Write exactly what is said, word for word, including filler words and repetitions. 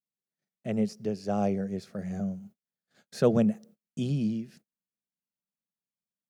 and its desire is for him. So when Eve